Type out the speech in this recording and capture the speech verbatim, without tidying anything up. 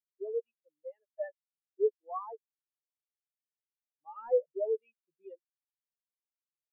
ability to manifest His life, my ability to be an